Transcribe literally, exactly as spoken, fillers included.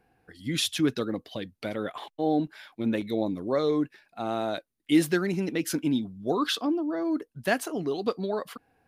used to it. They're going to play better at home when they go on the road. Uh, is there anything that makes them any worse on the road? That's a little bit more up for